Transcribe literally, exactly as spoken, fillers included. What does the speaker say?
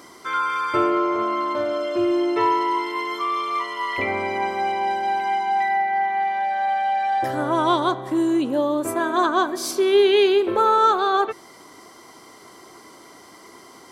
각여사시마